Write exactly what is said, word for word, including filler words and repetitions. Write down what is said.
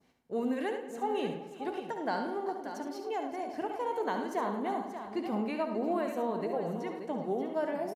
오늘은 성일 이렇게 딱 나누는 것도 참 신기한데 그렇게라도 나누지 않으면 그 경계가 모호해서 내가 언제부터 무언가를 할